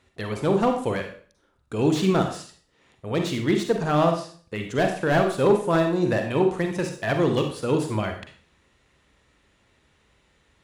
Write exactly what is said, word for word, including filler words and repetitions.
There was no help for it. Go she must. And when she reached the palace, they dressed her out so finely that no princess ever looked so smart.